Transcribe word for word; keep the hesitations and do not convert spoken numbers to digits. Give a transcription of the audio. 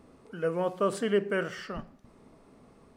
Levant assez les perches.